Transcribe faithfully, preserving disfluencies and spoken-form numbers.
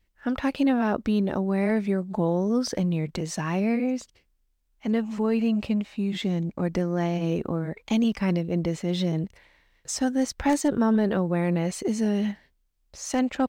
I'm talking about being aware of your goals and your desires and avoiding confusion or delay or any kind of indecision. So this present moment awareness is a central